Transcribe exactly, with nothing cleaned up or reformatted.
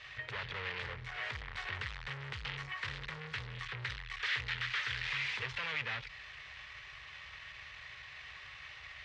Teatro Veneno. Esta Navidad